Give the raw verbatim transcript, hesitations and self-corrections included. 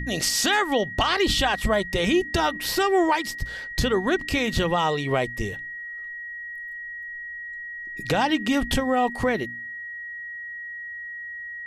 Several body shots right there. He dug several rights to the ribcage of Ali right there. You got to give Terrell credit.